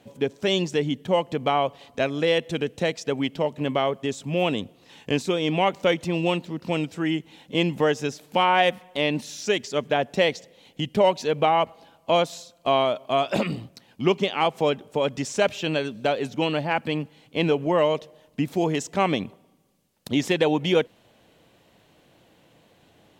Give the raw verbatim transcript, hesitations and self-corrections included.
the things that he talked about that led to the text that we're talking about this morning. And so in Mark thirteen, one through twenty-three, in verses five and six of that text, he talks about us uh, uh, looking out for, for a deception that, that is going to happen in the world before his coming. He said there will be a